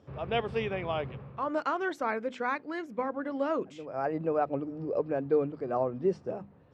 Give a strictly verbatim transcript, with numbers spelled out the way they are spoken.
I've never seen anything like it. On the other side of the track lives Barbara DeLoach. I didn't know I was going to open that door and look at all of this stuff.